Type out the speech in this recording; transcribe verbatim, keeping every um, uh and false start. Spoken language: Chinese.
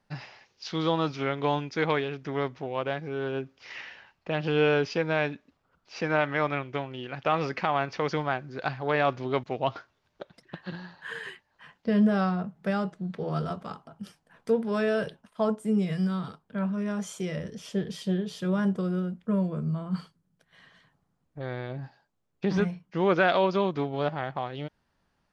初中的主人公最后也是读了博，但是但是现在现在没有那种动力了。当时看完踌躇满志，哎，我也要读个博。真的不要读博了吧？读博要好几年呢，然后要写十十十万多的论文吗？嗯，其实哎，如果在欧洲读博的还好，因为